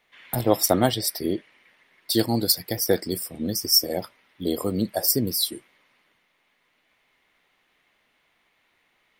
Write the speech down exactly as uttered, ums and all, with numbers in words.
Alors Sa Majesté, tirant de sa cassette les fonds nécessaires, les remit à ces messieurs.